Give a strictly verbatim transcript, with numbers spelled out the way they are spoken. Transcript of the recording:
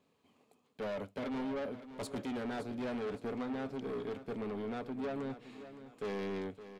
Per pirmą paskutinę metų dieną ir pirmą, metų, ir pirmą naujų metų dieną. Tai